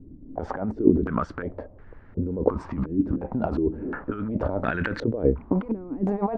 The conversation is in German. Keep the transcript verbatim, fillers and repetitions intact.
Das Ganze unter dem Aspekt, nur mal kurz die Welt retten, also irgendwie tragen alle dazu bei. Genau, also wir wollten